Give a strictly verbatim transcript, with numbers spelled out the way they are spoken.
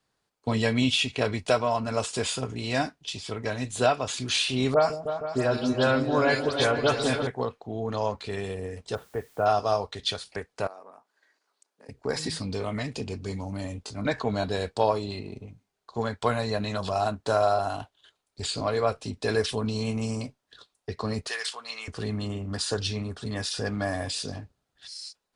Con gli amici che abitavano nella stessa via ci si organizzava, si usciva e al di là del muretto c'era già sempre qualcuno che ti aspettava o che ci aspettava. E questi sono veramente dei bei momenti. Non è come, ade- poi, come poi negli anni novanta che sono arrivati i telefonini e con i telefonini i primi messaggini, i primi S M S.